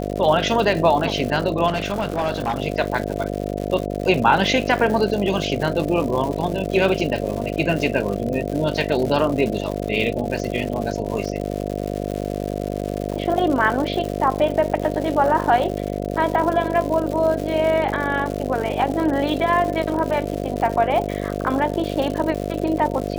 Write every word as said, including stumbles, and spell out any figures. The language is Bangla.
তো অনেক সময় দেখবা অনেক সিদ্ধান্ত গ্রহণের সময় তোমার হচ্ছে মানসিক চাপ থাকতে পারে। তো ওই মানসিক চাপের মধ্যে তুমি যখন সিদ্ধান্তগুলো গ্রহণ করো তখন তুমি কিভাবে চিন্তা করো, মানে কি ধরনের চিন্তা করো তুমি তুমি হচ্ছে একটা উদাহরণ দিয়ে বোঝাও যে এরকম একটা সিচুয়েশন তোমার কাছে হয়েছে। আসলে মানসিক চাপের ব্যাপারটা যদি বলা হয় তাহলে আমরা বলবো যে কি বলে একজন লিডার যেভাবে আর কি চিন্তা করে আমরা কি সেইভাবে চিন্তা করছি